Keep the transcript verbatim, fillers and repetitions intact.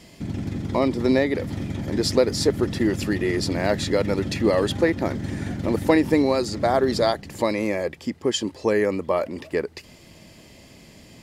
onto the negative and just let it sit for two or three days, and I actually got another two hours playtime. Now the funny thing was the batteries acted funny. I had to keep pushing play on the button to get it